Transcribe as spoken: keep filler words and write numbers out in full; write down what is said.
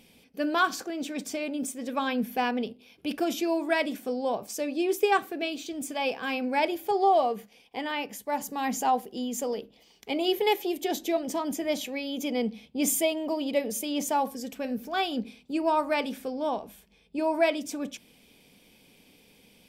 The masculine's returning to the divine feminine because you're ready for love. So use the affirmation today, I am ready for love and I express myself easily. And even if you've just jumped onto this reading and you're single, you don't see yourself as a twin flame, you are ready for love. You're ready to attract.